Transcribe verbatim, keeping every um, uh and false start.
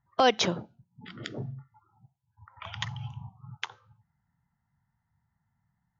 ocho.